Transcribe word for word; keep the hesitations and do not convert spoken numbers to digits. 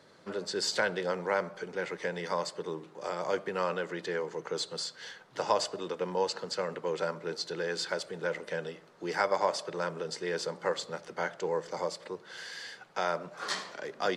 Ambulance is standing on ramp in Letterkenny Hospital. Uh, I've been on every day over Christmas. The hospital that I'm most concerned about ambulance delays has been Letterkenny. We have a hospital ambulance liaison person at the back door of the hospital. Um, I, I